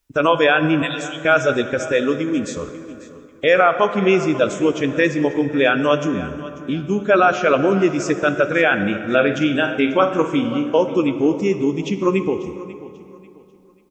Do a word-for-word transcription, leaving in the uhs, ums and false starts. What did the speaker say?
trentanove anni nella sua casa del castello di Windsor. Era a pochi mesi dal suo centesimo compleanno a giugno. Il duca lascia la moglie di settantatré anni, la regina, e quattro figli, otto nipoti e dodici pronipoti.